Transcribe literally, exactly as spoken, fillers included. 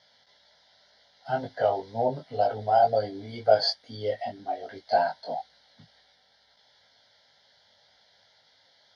Ankaŭ nun la rumanoj vivas tie en majoritato.